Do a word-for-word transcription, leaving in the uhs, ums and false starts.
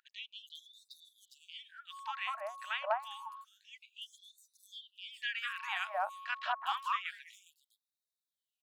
client को yield ᱨᱮᱭᱟᱜ ᱠᱟᱛᱷᱟ ᱵᱟᱢ ᱞᱟᱹᱭ ᱟᱠᱟᱫᱟ